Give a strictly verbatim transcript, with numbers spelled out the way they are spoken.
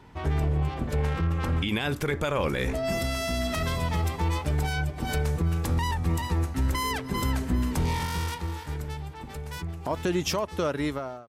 In altre parole. otto e diciotto arriva